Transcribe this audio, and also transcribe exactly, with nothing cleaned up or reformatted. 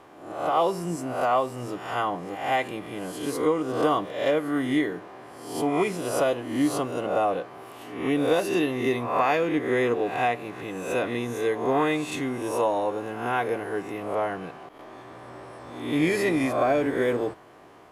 thousands and thousands of pounds of packing peanuts just go to the dump every year. So we decided to do something about it. We invested in getting biodegradable packing peanuts. That means they're going to dissolve and they're not going to hurt the environment. Using these biodegradable